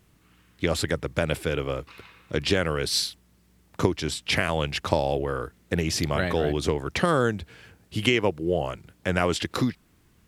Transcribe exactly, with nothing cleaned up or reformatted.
he also got the benefit of a, a generous coach's challenge call where an A C Mont right, goal right. was overturned. He gave up one, and that was to Kuch-